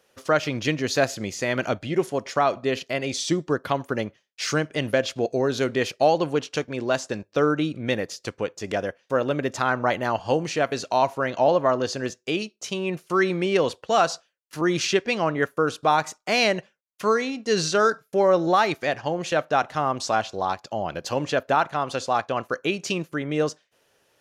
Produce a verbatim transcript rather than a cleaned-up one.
refreshing ginger sesame salmon, a beautiful trout dish, and a super comforting shrimp and vegetable orzo dish, all of which took me less than thirty minutes to put together. For a limited time right now, Home Chef is offering all of our listeners eighteen free meals, plus free shipping on your first box and free dessert for life at homechef.com slash locked on. That's homechef.com slash locked on for eighteen free meals.